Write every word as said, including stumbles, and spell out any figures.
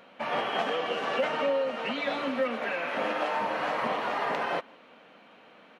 Will the circle be unbroken?